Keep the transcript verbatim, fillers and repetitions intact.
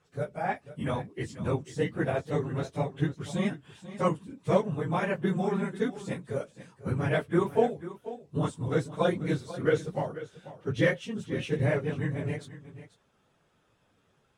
cut back. You know, it's no secret. I told them, let's talk two percent. So told them we might have to do more than a two percent cut. We might have to do a four. Once Melissa Clayton gives us the rest of our projections, we should have him here in the next